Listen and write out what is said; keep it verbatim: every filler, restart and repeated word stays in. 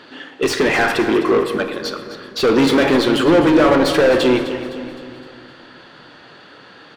It's going to have to be a growth mechanism. So these mechanisms will be dominant strategy.